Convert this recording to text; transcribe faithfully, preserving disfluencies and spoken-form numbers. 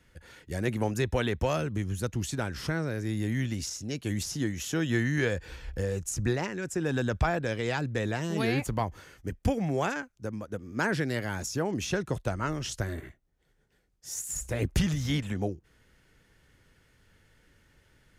Il y en a qui vont me dire Paul et Paul, mais vous êtes aussi dans le champ. Il y a eu les cyniques, il y a eu ci, il y a eu ça. Il y a eu euh, euh, Tiblan, là, le, le, le père de Réal Bellan. Oui. Il y a eu, bon. Mais pour moi, de, de ma génération, Michel Courtemanche, c'est un, c'est un pilier de l'humour.